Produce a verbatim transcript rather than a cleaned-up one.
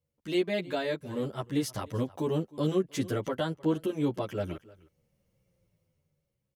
Playback गायक म्हणून आपली स्थापणूक करून अनूज चित्रपटांत परतून येवपाक लागलो.